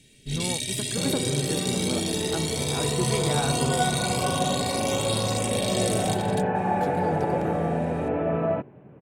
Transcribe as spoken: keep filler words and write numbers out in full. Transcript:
No, esa, creo que esa tecnología es muy nueva. A, a ver, yo que ya hago... Creo que no me tocó probar.